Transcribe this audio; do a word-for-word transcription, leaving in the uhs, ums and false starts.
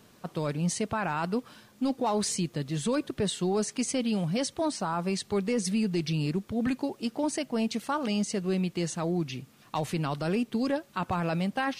em separado, no qual cita dezoito pessoas que seriam responsáveis por desvio de dinheiro público e consequente falência do M T Saúde. Ao final da leitura, a parlamentar